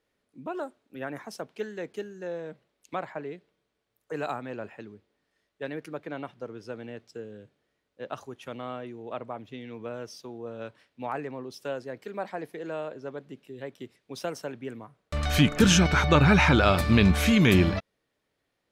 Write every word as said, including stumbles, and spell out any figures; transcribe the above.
بلى يعني حسب كل كل مرحلة إلى أعمالها الحلوة. يعني مثل ما كنا نحضر بالزمانات أخوة شناي وأربع مشين وبس ومعلم والأستاذ، يعني كل مرحلة في إلها إذا بدك هيك مسلسل بيلمع. فيك ترجع تحضر هالحلقة من فيميل